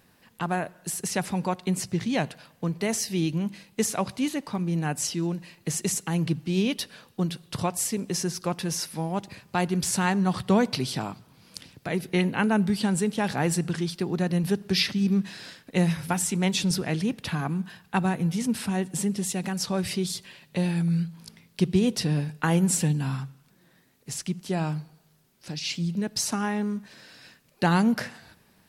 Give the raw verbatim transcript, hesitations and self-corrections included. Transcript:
Aber es ist ja von Gott inspiriert und deswegen ist auch diese Kombination, es ist ein Gebet und trotzdem ist es Gottes Wort bei dem Psalm noch deutlicher. Bei, in anderen Büchern sind ja Reiseberichte oder dann wird beschrieben, äh, was die Menschen so erlebt haben. Aber in diesem Fall sind es ja ganz häufig ähm, Gebete Einzelner. Es gibt ja verschiedene Psalmen, Dank,